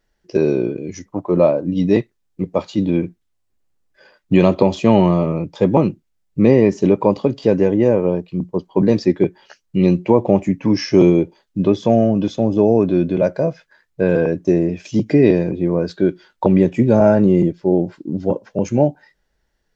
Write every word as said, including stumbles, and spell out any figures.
euh, je trouve que là, l'idée est partie de, d'une intention euh, très bonne, mais c'est le contrôle qu'il y a derrière euh, qui me pose problème. C'est que euh, toi, quand tu touches euh, deux cents, deux cents euros de, de la C A F, euh, t'es fliqué. euh, Tu vois, est-ce que combien tu gagnes? Il faut, faut- franchement.